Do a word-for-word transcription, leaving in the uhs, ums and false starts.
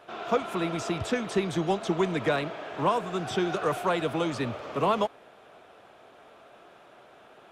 Hopefully we see two teams who want to win the game, rather than two that are afraid of losing. But I'm